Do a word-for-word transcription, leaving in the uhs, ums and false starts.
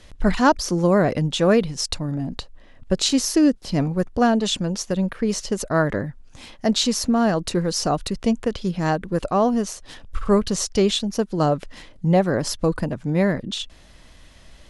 Perhaps Laura enjoyed his torment, but she soothed him with blandishments that increased his ardor, and she smiled to herself to think that he had, with all his protestations of love, never spoken of marriage.